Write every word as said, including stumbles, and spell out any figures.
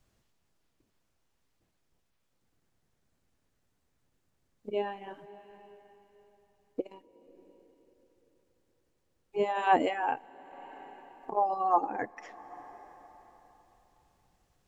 Ja, ja, ja, ja, ja. Oh,